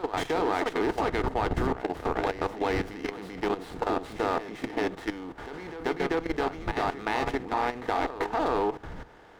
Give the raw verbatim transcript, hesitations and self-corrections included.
show, actually. It's like a quadruple array of ways that you can be doing stuff. stuff. You should head to w w w dot magic mind dot co